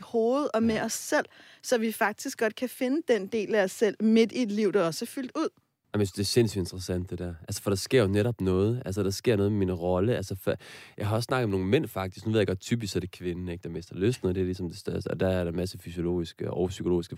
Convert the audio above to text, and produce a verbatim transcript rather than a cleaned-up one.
hovedet og med os selv, så vi faktisk godt kan finde den del af os selv midt i et liv, der også er fyldt ud. Jeg synes, det er sindssygt interessant, det der. Altså, for der sker jo netop noget. Altså, der sker noget med min rolle. Altså, for, jeg har også snakket med nogle mænd, faktisk. Nu ved jeg godt, typisk er det kvinden, ikke, der mister lysten, og det er ligesom det største. Og der er der masse fysiologiske og psykologiske